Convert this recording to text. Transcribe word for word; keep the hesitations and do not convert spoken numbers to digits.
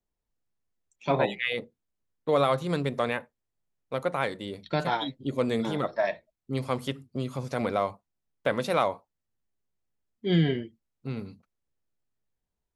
ครับผมแต่ยังไงตัวเราที่มันเป็นตอนเนี้ยเราก็ตายอยู่ดีแค่ก็ตายมีอีกคนหนึ่งที่แบบอ่าใช่มีความคิดมีความทรงจำเหมือนเราแต่ไม่ใช่เราอืมอืม